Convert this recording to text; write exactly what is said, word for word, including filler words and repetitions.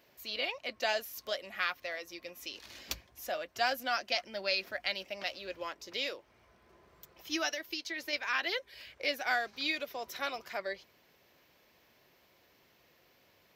seating, it does split in half there, as you can see. So it does not get in the way for anything that you would want to do. A few other features they've added is our beautiful tonneau cover.